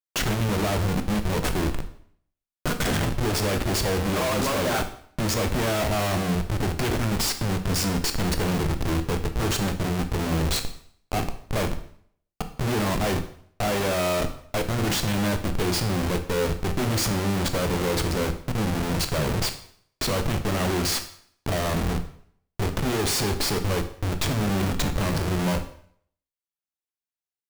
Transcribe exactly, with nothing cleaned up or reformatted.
training allowed him to eat more food. He was like his whole deal. Oh, I love that. He was like, yeah, um, the difference in the physiques comes down to the food, but the person that can eat the most. Uh, like, you know, I, I, uh, I understand that because, you know, like the, the biggest thing in the Bible was, was that he was guidance. So I think when I was, um, the three oh six at like two million, two pounds of him up,